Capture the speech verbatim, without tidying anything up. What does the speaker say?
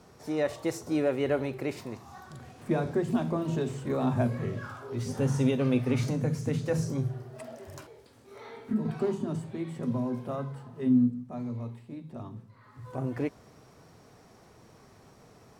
a štěstí ve vědomí Krišny. If you are Krishna conscious, you are happy. Když jste si vědomí Krišny, tak jste šťastní. But Krishna speaks about that in Bhagavad Gita. Pan Krishna